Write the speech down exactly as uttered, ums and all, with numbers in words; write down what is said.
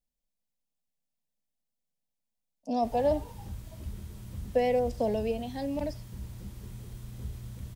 No, pero pero, ¿solo vienes a almorzar?